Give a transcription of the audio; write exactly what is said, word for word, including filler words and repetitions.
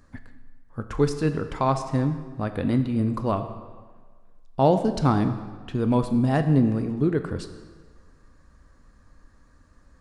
or twisted or tossed him like an Indian club, all the time to the most maddeningly ludicrous